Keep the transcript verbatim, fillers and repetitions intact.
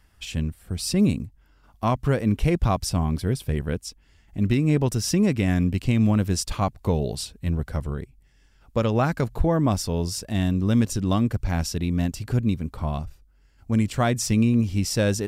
for singing. Opera and K-pop songs are his favorites, and being able to sing again became one of his top goals in recovery. But a lack of core muscles and limited lung capacity meant he couldn't even cough. When he tried singing, he says it